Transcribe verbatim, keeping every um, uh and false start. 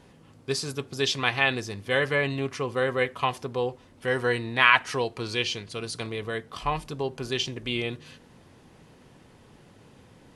This is the position my hand is in. Very, very neutral, very, very comfortable, very, very natural position. So this is going to be a very comfortable position to be in.